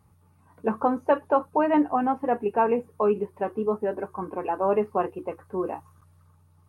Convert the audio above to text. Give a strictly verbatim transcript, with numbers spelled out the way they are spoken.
Los conceptos pueden o no ser aplicables o ilustrativos de otros controladores o arquitecturas.